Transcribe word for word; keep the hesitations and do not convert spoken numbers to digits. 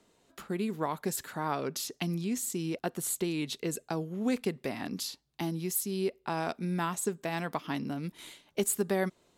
pretty raucous crowd, and you see at the stage is a wicked band, and you see a massive banner behind them. It's the Bear